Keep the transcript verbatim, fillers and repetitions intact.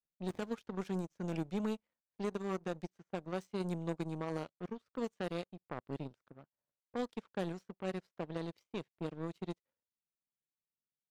Для того, чтобы жениться на любимой, следовало добиться согласия ни много ни мало русского царя и папы римского. Палки в колеса паре вставляли все, в первую очередь